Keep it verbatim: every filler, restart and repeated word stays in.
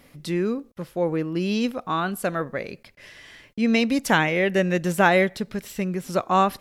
do before we leave on summer break. You may be tired and the desire to put things off